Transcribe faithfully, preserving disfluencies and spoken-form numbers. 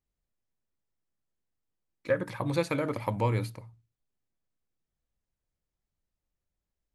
لعبة الح... مسلسل لعبة الحبار يا اسطى.